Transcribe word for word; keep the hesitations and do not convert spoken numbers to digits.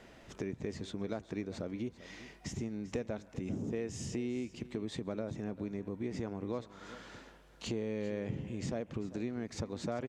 Δεύτερη θέση ο Σουμελάς, τρίτος θα βγει. Στην τέταρτη θέση και πιο πίσω η Παλάτα Αθήνα που είναι υποπίεση, Αμοργός και η Cyprus Dream εξακόσια.